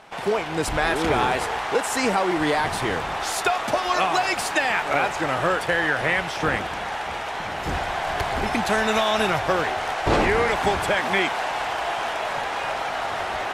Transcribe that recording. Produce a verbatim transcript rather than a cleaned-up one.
point in this match, Ooh. guys. Let's see how he reacts here. Stump puller, oh. leg snap. That's gonna hurt. Tear your hamstring. He can turn it on in a hurry. Beautiful technique.